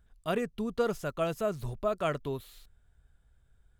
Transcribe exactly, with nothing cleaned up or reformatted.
अरे तू तर सकाळचा झोपा काढतोस.